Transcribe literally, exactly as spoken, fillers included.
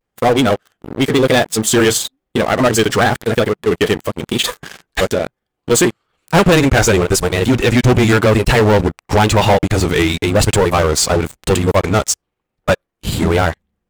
For all we know, we could be looking at some serious, you know, I'm not going to say the draft, because I feel like it would, it would get him fucking impeached. But, uh, we'll see. I don't put anything past anyone at this point, man. If you, if you told me a year ago the entire world would grind to a halt because of a, a respiratory virus, I would have told you you were fucking nuts. But here we are.